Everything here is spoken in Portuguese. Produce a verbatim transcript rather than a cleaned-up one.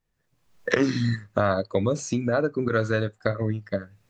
Ah, como assim? Nada com groselha ficar ruim, cara.